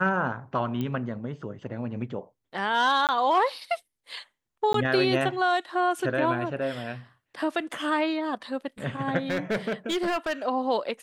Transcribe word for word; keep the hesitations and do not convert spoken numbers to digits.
ถ้าตอนนี้มันยังไม่สวยแสดงว่ามันยังไม่จบอ่าโอ้ยพูดดีเป็นไงเป็นไงจังเลยเธอสุใช่ได้ไหมดยอดใช่ได้ไหม เธอเป็นใครอ่ะเธอเป็นใครนี่เธอเป็นโอ้โห